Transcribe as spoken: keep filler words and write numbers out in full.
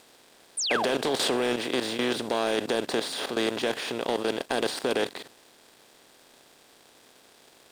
A dental syringe is used by dentists for the injection of an anesthetic.